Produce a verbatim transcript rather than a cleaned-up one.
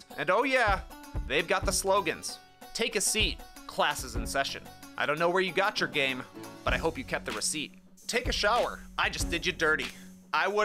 And oh yeah, they've got the slogans. Take a seat, class is in session. I don't know where you got your game, but I hope you kept the receipt. Take a shower, I just did you dirty. I would